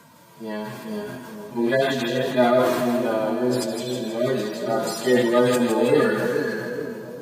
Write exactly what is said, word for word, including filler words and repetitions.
Yeah, yeah. I'm glad you checked out and uh, listened to some others about scared away from the Lord.